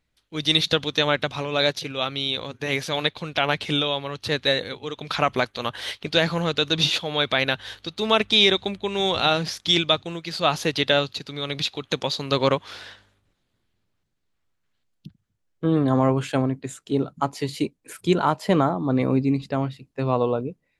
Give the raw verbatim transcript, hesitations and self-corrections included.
ওই জিনিসটার প্রতি আমার একটা ভালো লাগা ছিল। আমি ও- দেখা গেছে অনেকক্ষণ টানা খেললেও আমার হচ্ছে তে- ওরকম খারাপ লাগতো না। কিন্তু এখন হয়তো এত বেশি সময় পাই না। তো তোমার কি এরকম কোনো স্কিল বা কোনো কিছু আছে যেটা হচ্ছে তুমি অনেক বেশি করতে পছন্দ করো? হম আমার অবশ্যই এমন একটা স্কিল আছে। স্কিল আছে না, মানে ওই জিনিসটা আমার শিখতে ভালো লাগে।